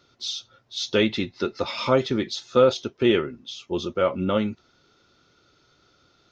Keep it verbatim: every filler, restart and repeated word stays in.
stated that the height of its first appearance was about nine.